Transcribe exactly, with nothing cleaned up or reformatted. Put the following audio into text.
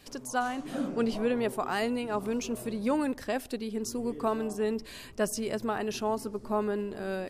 sein. Und ich würde mir vor allen Dingen auch wünschen für die jungen Kräfte, die hinzugekommen sind, dass sie erstmal eine Chance bekommen,